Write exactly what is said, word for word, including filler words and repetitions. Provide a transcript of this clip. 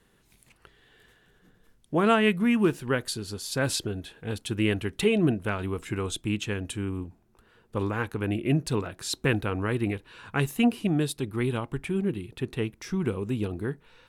While I agree with Rex's assessment as to the entertainment value of Trudeau's speech and to the lack of any intellect spent on writing it, I think he missed a great opportunity to take Trudeau the Younger